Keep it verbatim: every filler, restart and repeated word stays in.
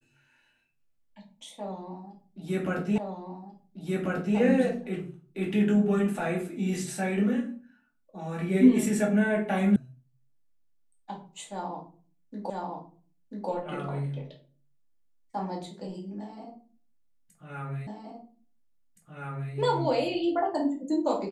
अच्छा। ये पड़ती अच्छा। ये पड़ती है समझी। Eighty two point five east side में। और ये इसी से हम्म। अपना टाइम। अच्छा। गॉट हाँ इट भाई। Got it. समझ गई मैं। हाँ भाई। मैं हाँ भाई, ना, यही। वो है, ये बड़ा कंफ्यूजिंग टॉपिक